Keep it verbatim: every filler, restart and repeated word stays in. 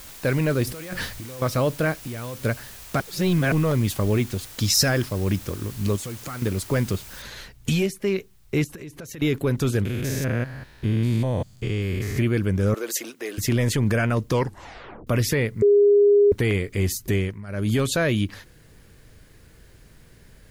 terminas la historia y luego vas a otra y a otra. Parece uno de mis favoritos, quizá el favorito, lo, lo soy fan de los cuentos. Y este, este esta serie de cuentos de no, eh, escribe El vendedor del, del silencio, un gran autor, parece este maravillosa y